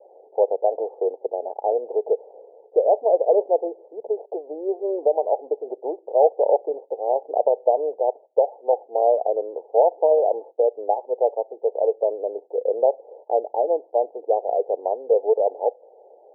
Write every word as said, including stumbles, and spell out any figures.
Porter, Dankeschön für deine Eindrücke. Ja, erstmal ist alles natürlich friedlich gewesen, wenn man auch ein bisschen Geduld brauchte auf den Straßen, aber dann gab es doch nochmal einen Vorfall. Am späten Nachmittag hat sich das alles dann nämlich geändert. Ein einundzwanzig Jahre alter Mann, der wurde am Haupt